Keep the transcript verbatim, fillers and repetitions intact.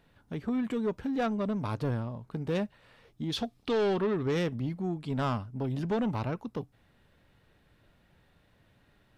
효율적이고 편리한 거는 맞아요. 근데 이 속도를 왜 미국이나 뭐 일본은 말할 것도 없고